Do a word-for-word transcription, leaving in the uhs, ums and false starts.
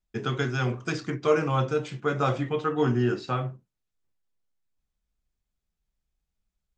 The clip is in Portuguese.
Então, quer dizer, um puta escritório não, até tipo é Davi contra Golias, sabe?